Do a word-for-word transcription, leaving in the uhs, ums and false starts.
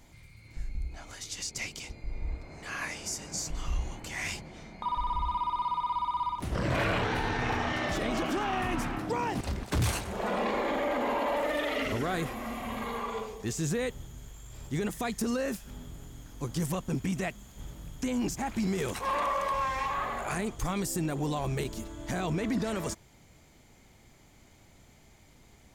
Now let's just take it nice and slow, okay? Change of plans! Run! All right. This is it. You're gonna fight to live? Or give up and be that thing's Happy Meal? I ain't promising that we'll all make it. Hell, maybe none of us